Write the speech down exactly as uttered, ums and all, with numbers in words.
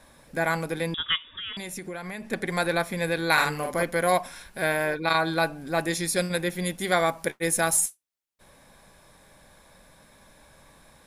daranno delle indicazioni sicuramente prima della fine dell'anno, poi però eh, la, la- la decisione definitiva va presa a